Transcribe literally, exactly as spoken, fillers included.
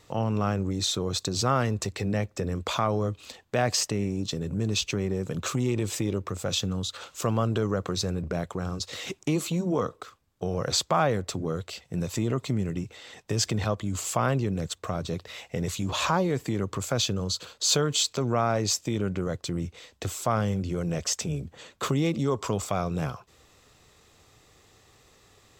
online resource designed to connect and empower backstage and administrative and creative theater professionals from underrepresented backgrounds. If you work or aspire to work in the theater community, this can help you find your next project. And if you hire theater professionals, search the Rise Theater Directory to find your next team. Create your profile now.